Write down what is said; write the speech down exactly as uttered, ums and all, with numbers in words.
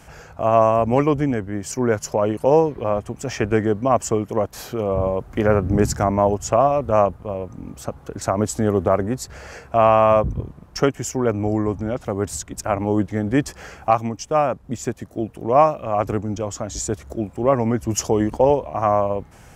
მოლოდინები სრულიად სხვა იყო, თუმცა შედეგებმა აბსოლუტურად პირადად მეც გამაოცა და სამეცნიერო დარგიც ჩვენთვის სრულიად მოულოდნელად, რა ვერც კი წარმოვიდგენდით, აღმოჩნდა ისეთი კულტურა, ადრე ბრინჯაოს ხანის ისეთი კულტურა, რომელიც უცხო იყო